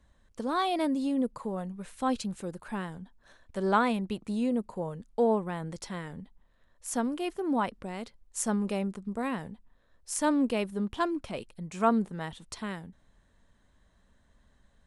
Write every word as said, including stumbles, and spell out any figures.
The lion and the unicorn were fighting for the crown. The lion beat the unicorn all round the town. Some gave them white bread, some gave them brown. Some gave them plum cake and drummed them out of town.